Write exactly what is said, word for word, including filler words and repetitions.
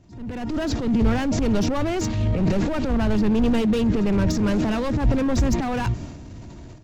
Las temperaturas continuarán siendo suaves, entre cuatro grados de mínima y veinte de máxima. En Zaragoza tenemos a esta hora